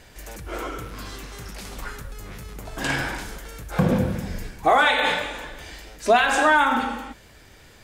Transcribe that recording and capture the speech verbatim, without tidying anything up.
All right, it's last round.